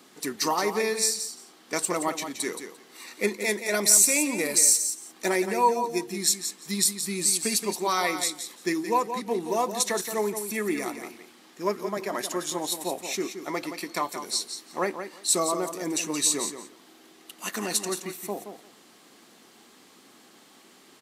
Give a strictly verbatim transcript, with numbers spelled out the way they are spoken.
what their drive is. That's what I want you to do. And, and, and I'm saying this, and I know that these, these, these Facebook Lives, they love, people love to start throwing theory on me. They love, oh my God, my storage is almost full. Shoot, I might get kicked off of this. All right? So I'm going to have to end this really soon. Why can my storage be full?